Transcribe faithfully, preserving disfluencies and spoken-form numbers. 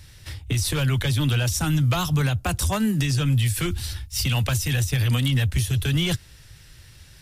Et ce, à l'occasion de la Sainte Barbe, la patronne des hommes du feu. Si l'an passé, la cérémonie n'a pu se tenir,